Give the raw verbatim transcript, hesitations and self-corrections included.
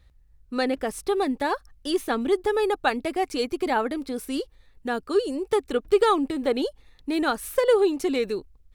మన కష్టమంతా ఈ సమృద్ధమైన పంటగా చేతికి రావడం చూసి నాకు ఇంత తృప్తిగా ఉంటుందని నేను అస్సలు ఊహించలేదు.